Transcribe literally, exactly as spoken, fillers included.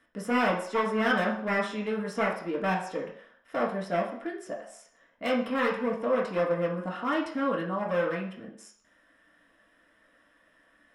Besides, Josiana, while she knew herself to be a bastard, felt herself a princess, and carried her authority over him with a high tone in all their arrangements.